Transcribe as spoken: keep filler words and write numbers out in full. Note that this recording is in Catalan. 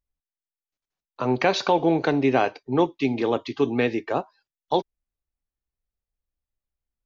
En cas que algun candidat no obtingui l'aptitud mèdica, el